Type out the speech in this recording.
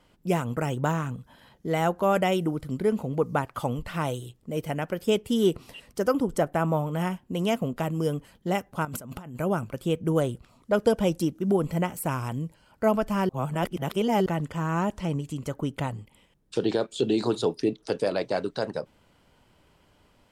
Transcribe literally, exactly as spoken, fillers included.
อย่างไรบ้างแล้วก็ได้ดูถึงเรื่องของบทบาทของไทยในฐานะประเทศที่จะต้องถูกจับตามองนะในแง่ของการเมืองและความสัมพันธ์ระหว่างประเทศด้วยดร.ไพจิตร วิบูลย์ธนสารรองประธานหอนักกิจและการค้าไทยในจีนจะคุยกันสวัสดีครับสวัสดีคุณสมฟิตแฟนๆรายการทุกท่านครับ